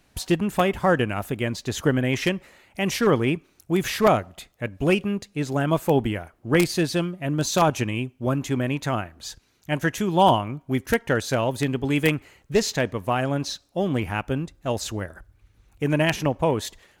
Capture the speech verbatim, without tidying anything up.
didn't fight hard enough against discrimination, and surely we've shrugged at blatant Islamophobia, racism, and misogyny one too many times. And for too long, we've tricked ourselves into believing this type of violence only happened elsewhere. In the National Post,